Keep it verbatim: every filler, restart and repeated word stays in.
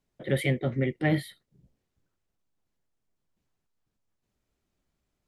cuatrocientos mil pesos.